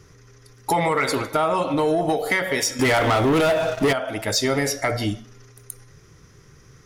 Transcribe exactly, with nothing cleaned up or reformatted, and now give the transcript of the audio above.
Como resultado, no hubo jefes de armadura de aplicaciones allí.